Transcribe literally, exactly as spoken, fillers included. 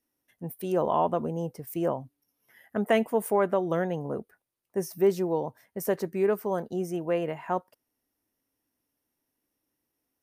and feel all that we need to feel. I'm thankful for the learning loop. This visual is such a beautiful and easy way to help